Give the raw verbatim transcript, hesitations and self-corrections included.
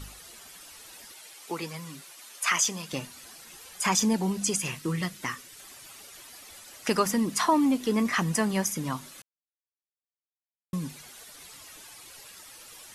우리는 자신에게, 자신의 몸짓에 놀랐다. 그것은 처음 느끼는 감정이었으며